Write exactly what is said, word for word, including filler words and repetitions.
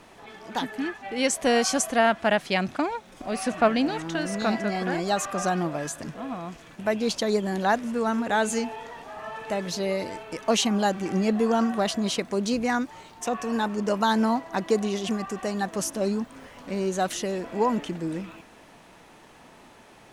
Tak. Mhm. Jest siostra parafianką ojców Paulinów, czy skąd? Nie, nie, nie, ja z Kozanowa jestem. O. dwadzieścia jeden lat byłam razy, także osiem lat nie byłam, właśnie się podziwiam, co tu nabudowano, a kiedyś żeśmy tutaj na postoju, yy, zawsze łąki były.